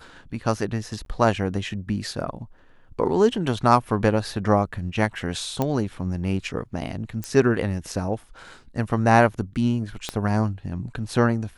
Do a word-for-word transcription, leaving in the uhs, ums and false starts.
because it is his pleasure they should be so. But religion does not forbid us to draw conjectures solely from the nature of man, considered in itself, and from that of the beings which surround him, concerning the